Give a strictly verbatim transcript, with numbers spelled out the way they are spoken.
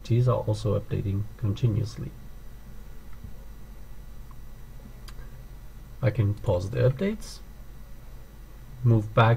These are also updating continuously. I can pause the updates, move back